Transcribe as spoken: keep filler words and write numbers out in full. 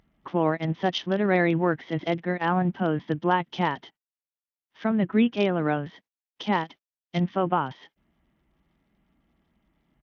Quor and such literary works as Edgar Allan Poe's The Black Cat. From the Greek aileros, cat, and phobos.